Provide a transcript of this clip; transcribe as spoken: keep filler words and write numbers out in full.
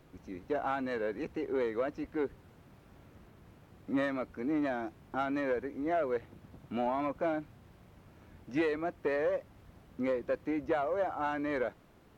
자 안에를 이때 외관지그 내막 그냥 안에를 이야왜 뭐하면간 제마때 네 따티 자오야 안에라